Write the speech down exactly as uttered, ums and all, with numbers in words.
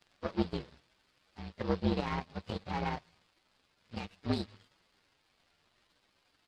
what we do. And so we'll do that. We'll take that up next week.